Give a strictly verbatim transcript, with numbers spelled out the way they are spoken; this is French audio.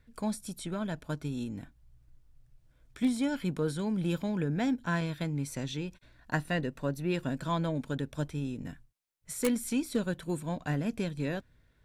constituant la protéine. Plusieurs ribosomes liront le même A R N messager afin de produire un grand nombre de protéines. Celles-ci se retrouveront à l'intérieur